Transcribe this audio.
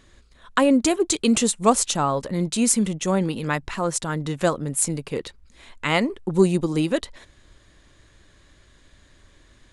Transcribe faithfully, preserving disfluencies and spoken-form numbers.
I endeavoured to interest Rothschild and induce him to join me in my Palestine Development Syndicate. And, will you believe it,